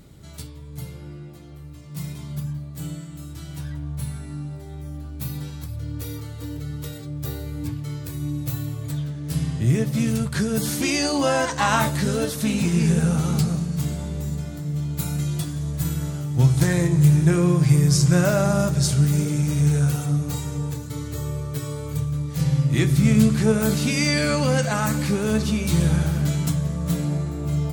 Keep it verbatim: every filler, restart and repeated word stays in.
If you could feel what I could feel, well then you know his love is real. If you could hear what I could hear,